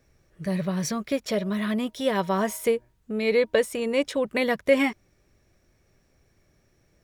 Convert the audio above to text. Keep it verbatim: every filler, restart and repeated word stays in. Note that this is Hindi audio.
दरवाज़ों के चरमराने की आवाज़ से मेरे पसीने छूटने लगते हैं।